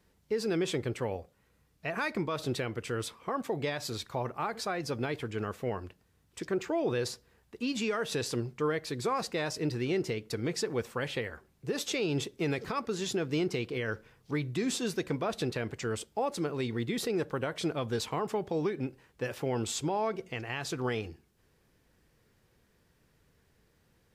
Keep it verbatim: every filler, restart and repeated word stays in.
isn't emission control. At high combustion temperatures, harmful gases called oxides of nitrogen are formed. To control this, the E G R system directs exhaust gas into the intake to mix it with fresh air. This change in the composition of the intake air reduces the combustion temperatures, ultimately reducing the production of this harmful pollutant that forms smog and acid rain.